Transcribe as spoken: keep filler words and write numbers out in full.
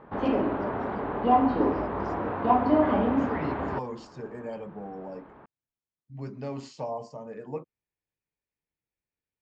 pretty close to inedible, like, with no sauce on it. It looked